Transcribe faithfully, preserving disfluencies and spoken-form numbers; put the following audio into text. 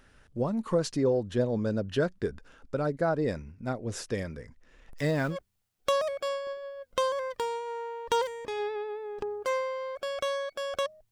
One crusty old gentleman objected, but I got in, notwithstanding. And